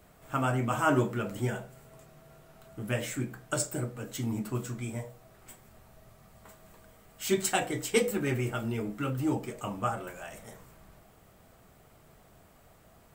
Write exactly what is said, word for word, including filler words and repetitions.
हमारी महान उपलब्धियां वैश्विक स्तर पर चिन्हित हो चुकी हैं। शिक्षा के क्षेत्र में भी हमने उपलब्धियों के अंबार लगाए हैं।